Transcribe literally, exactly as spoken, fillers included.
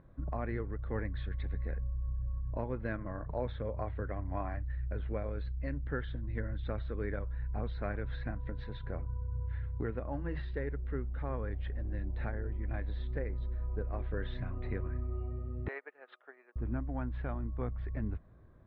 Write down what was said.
audio recording certificate. All of them are also offered online, as well as in person here in Sausalito outside of San Francisco. We're the only state-approved college in the entire United States that offers sound healing. David has created the number one selling books in the